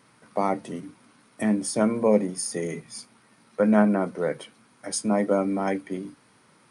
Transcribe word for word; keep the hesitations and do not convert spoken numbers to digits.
party and somebody says banana bread, a sniper might be